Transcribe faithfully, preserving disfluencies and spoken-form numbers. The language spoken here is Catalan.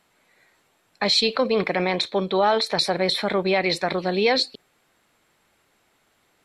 Així com increments puntuals de serveis ferroviaris de Rodalies i